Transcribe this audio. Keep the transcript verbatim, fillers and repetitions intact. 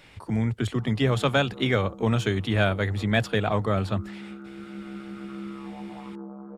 kommunens beslutning. De har jo så valgt ikke at undersøge de her, hvad kan man sige, materielle afgørelser.